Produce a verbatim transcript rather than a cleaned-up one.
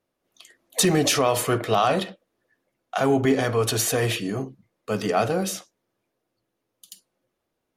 Dimitrov replied, "I will be able to save you, but the others?"